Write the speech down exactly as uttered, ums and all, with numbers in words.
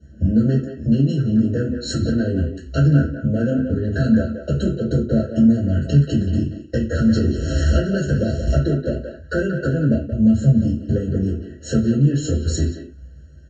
ꯅꯨꯃꯤꯠ ꯅꯤꯅꯤ ꯍꯨꯝꯅꯤꯗ ꯁꯨꯇ ꯉꯥꯏꯔꯤ ꯑꯗꯨꯅ ꯃꯔꯝ ꯑꯣꯏꯔꯀꯥꯟꯗ ꯑꯇꯣꯞ ꯑꯇꯣꯞꯄ ꯏꯃꯥ ꯃꯥꯔꯀꯦꯠꯀꯤꯗꯨꯗꯤ ꯑꯩ ꯈꯪꯖꯩ ꯑꯗꯨ ꯅꯠꯇꯕ ꯑꯇꯣꯞꯄ ꯀꯔꯝ ꯀꯔꯝꯕ ꯃꯐꯝꯗꯤ ꯂꯩꯕꯅꯤ ꯁꯣꯚꯦꯅꯤꯌꯔ ꯁꯣꯞ ꯑꯁꯤ